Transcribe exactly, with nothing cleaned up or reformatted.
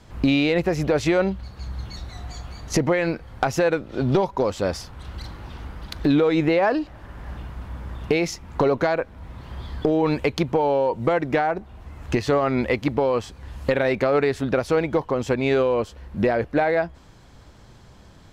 Y en esta situación se pueden hacer dos cosas. Lo ideal es colocar un equipo BirdGuard, que son equipos erradicadores ultrasónicos con sonidos de aves plaga.